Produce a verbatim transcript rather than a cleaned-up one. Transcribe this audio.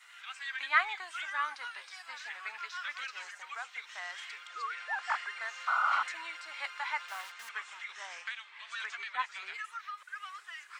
The anger surrounding the decision of English cricketers and rugby players to continue to hit the headlines in Britain today. British athletes